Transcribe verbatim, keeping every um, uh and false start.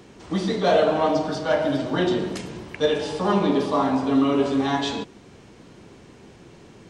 We think that everyone's perspective is rigid, that it firmly defines their motives and actions.